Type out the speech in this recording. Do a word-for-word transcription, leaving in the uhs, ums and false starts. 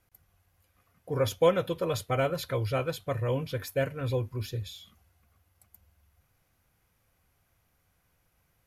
Correspon a totes les parades causades per raons externes al procés.